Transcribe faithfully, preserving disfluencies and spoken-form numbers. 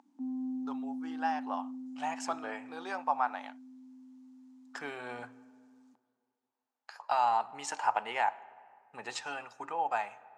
The Movie แรกเหรอแรกสุดเลยเนื้อเรื่องประมาณไหนอ่ะคืออ่ามีสถาปนิกอ่ะเหมือนจะเชิญคูโดไป